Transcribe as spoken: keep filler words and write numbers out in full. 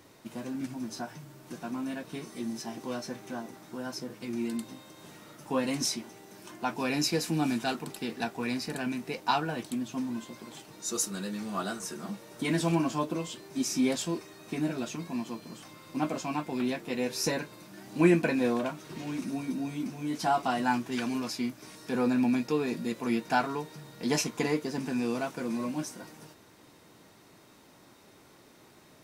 comunicar el mismo mensaje, de tal manera que el mensaje pueda ser claro, pueda ser evidente. Coherencia. La coherencia es fundamental porque la coherencia realmente habla de quiénes somos nosotros. Sostener el mismo balance, ¿no? Quiénes somos nosotros y si eso tiene relación con nosotros. Una persona podría querer ser muy emprendedora, muy, muy, muy, muy echada para adelante, digámoslo así, pero en el momento de, de proyectarlo, ella se cree que es emprendedora, pero no lo muestra.